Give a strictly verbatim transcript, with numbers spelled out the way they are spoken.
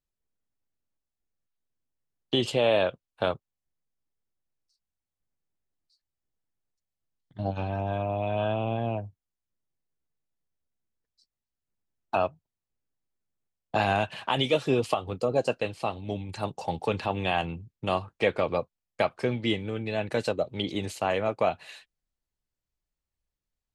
ที่แคบครับอ่าครับ อ่าอันนี้ก็คือฝั่งคุณต้นก็จะเป็นฝั่งมุมทำของคนทำงานเนาะเกี่ยวกับแบบกับเครื่องบินนู่นนี่นั่นก็จะแบบมีอินไซต์มากกว่า